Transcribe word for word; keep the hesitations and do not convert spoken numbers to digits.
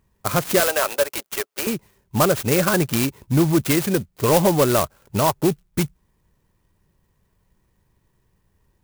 రహస్యాలని అందరికీ చెప్పి మన స్నేహానికి నువ్వు చేసిన ద్రోహం వల్ల నాకు పి